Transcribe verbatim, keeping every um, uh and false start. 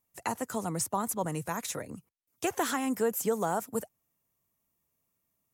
ethical and responsible manufacturing. Get the high-end goods you'll love with